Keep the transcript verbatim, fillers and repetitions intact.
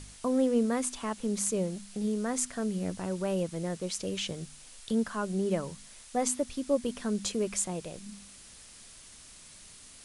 Only we must have him soon, and he must come here by way of another station, incognito, lest the people become too excited.